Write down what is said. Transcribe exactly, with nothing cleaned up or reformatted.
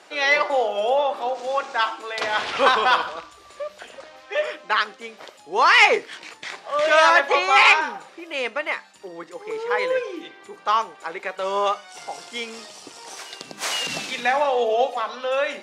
ไงโอ้โหเขาโคตรดังเลยอะดังจริงเว้ยเจอจริงพี่เนมปะเนี่ยโอ้ยโอเคใช่เลยถูกต้องอาริกาโตของจริงกินแล้วอ่ะโอ้โหฝันเลย